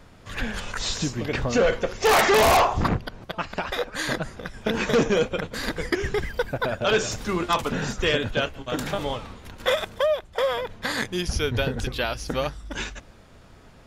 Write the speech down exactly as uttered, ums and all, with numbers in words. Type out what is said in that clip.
Stupid cunt. Jerk the fuck off! I just stood up and stared at Jasper like, come on. You said that to Jasper.